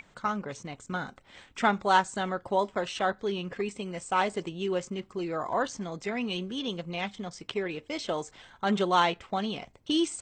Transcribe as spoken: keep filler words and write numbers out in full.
Congress next month. Trump last summer called for sharply increasing the size of the U S nuclear arsenal during a meeting of national security officials on July twentieth. He